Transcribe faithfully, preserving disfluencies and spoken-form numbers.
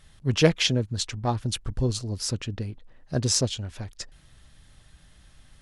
rejection of Mister Boffin's proposal of such a date and to such an effect.